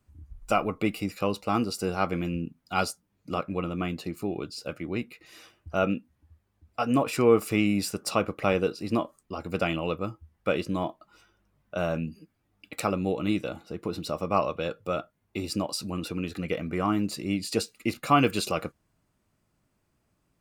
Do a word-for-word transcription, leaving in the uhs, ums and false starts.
that would be Keith Cole's plan, just to have him in as like one of the main two forwards every week. Um, I'm not sure if he's the type of player that's he's not like a Verdane Oliver, but he's not um, a Callum Morton either. So he puts himself about a bit, but he's not someone someone who's going to get him behind. He's just he's kind of just like a